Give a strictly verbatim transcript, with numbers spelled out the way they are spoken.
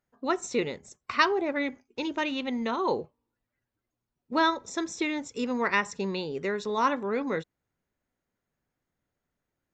What students? How would ever anybody even know? Well, some students even were asking me. There's a lot of rumors.